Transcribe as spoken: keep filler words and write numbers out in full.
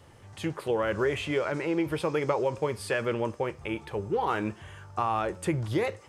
to chloride ratio. I'm aiming for something about one point seven, one point eight to one uh, to get